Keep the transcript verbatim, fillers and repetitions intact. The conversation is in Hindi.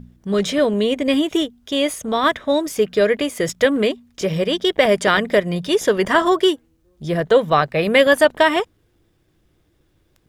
मुझे उम्मीद नहीं थी कि इस स्मार्ट होम सिक्योरिटी सिस्टम में चेहरे की पहचान करने की सुविधा होगी। यह तो वाकई में गज़ब का है।